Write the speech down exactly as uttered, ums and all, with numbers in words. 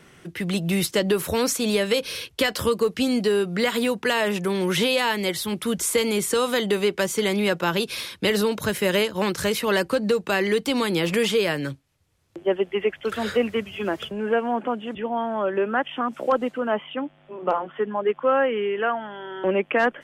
Le public du Stade de France, il y avait quatre copines de Blériot-Plage, dont Jeanne. Elles sont toutes saines et sauves. Elles devaient passer la nuit à Paris, mais elles ont préféré rentrer sur la Côte d'Opale. Le témoignage de Jeanne. Il y avait des explosions dès le début du match. Nous avons entendu durant le match hein, trois détonations. Bah, on s'est demandé quoi et là on, on est quatre.